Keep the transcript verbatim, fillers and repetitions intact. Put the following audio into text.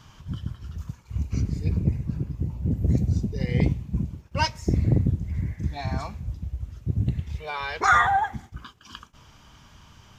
Sit. Stay. Flex. Down. Slide.